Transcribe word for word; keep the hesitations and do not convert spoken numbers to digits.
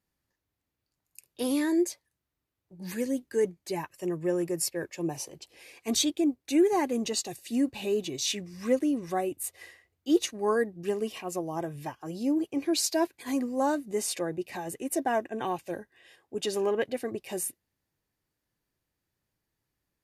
and really good depth and a really good spiritual message. And she can do that in just a few pages. She really writes, each word really has a lot of value in her stuff. And I love this story because it's about an author, which is a little bit different because